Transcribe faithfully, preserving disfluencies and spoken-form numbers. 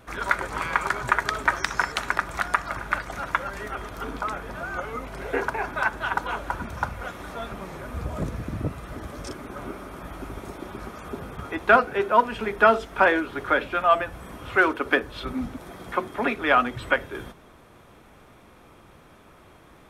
It does. It obviously does pose the question. I mean, thrilled to bits and completely unexpected.